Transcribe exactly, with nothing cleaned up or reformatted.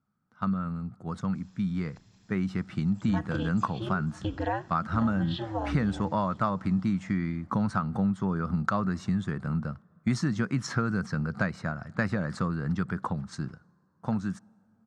他们国中一毕业，被一些平地的人口贩子把他们骗说哦，到平地去工厂工作，有很高的薪水等等，于是就一车的整个带下来，带下来之后人就被控制了，控制